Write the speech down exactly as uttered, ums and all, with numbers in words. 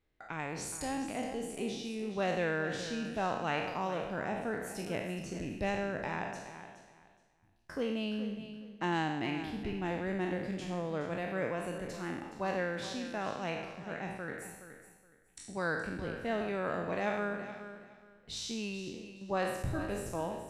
I stuck at this issue, whether she felt like all of her efforts to get me to be better at cleaning um, and keeping my room under control or whatever it was at the time, whether she felt like her efforts were complete failure or whatever, she was purposeful